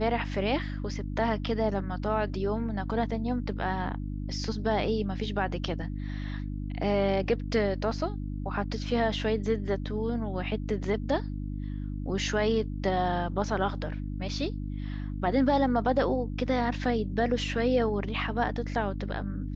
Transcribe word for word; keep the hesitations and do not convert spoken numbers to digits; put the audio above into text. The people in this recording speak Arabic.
امبارح فراخ وسبتها كده لما تقعد يوم وناكلها تاني يوم تبقى الصوص بقى ايه مفيش بعد كده. آه جبت طاسة وحطيت فيها شوية زيت زيتون وحتة زبدة وشوية آه بصل أخضر ماشي. بعدين بقى لما بدأوا كده عارفة يتبالوا شوية والريحة بقى تطلع وتبقى